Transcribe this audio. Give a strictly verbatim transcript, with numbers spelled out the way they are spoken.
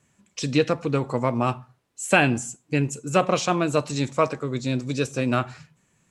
czy dieta pudełkowa ma sens. Więc zapraszamy za tydzień w czwartek o godzinie dwudziestej na